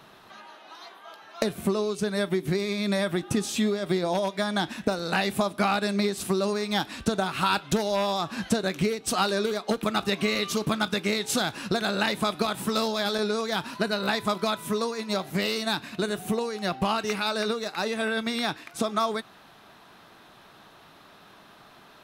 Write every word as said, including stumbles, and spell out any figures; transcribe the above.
It flows in every vein, every tissue, every organ. The life of God in me is flowing to the heart door, to the gates. Hallelujah. Open up the gates, open up the gates. Let the life of God flow. Hallelujah. Let the life of God flow in your vein. Let it flow in your body. Hallelujah. Are you hearing me? So now when